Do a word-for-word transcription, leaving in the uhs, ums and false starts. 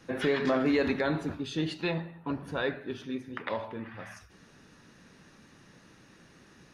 erzählt Maria die ganze Geschichte und zeigt ihr schließlich auch den Pass.